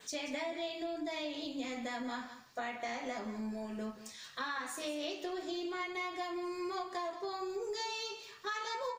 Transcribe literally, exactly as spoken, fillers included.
చెదరెను దైన్యదమ పటలమ్ములు ఆ సేతు హిమనగమ్ముక పొంగై అలము